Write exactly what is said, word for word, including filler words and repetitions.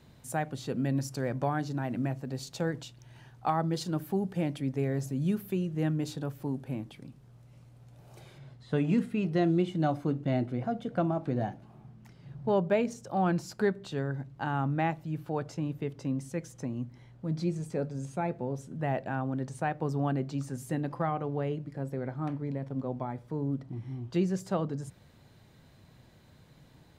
discipleship minister at Barnes United Methodist Church. Our missional food pantry there is the You Feed Them Missional Food Pantry. So You Feed Them Missional Food Pantry, how'd you come up with that? Well, based on scripture, um, Matthew fourteen, fifteen, sixteen, when Jesus told the disciples that uh, when the disciples wanted Jesus to send the crowd away because they were hungry, let them go buy food, mm-hmm. Jesus told the disciples,